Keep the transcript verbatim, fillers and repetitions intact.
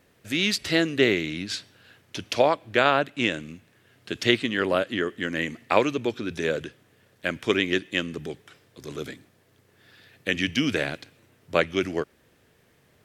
these ten days to talk God in to taking your, li- your, your name out of the book of the dead and putting it in the book of the living. And you do that by good work.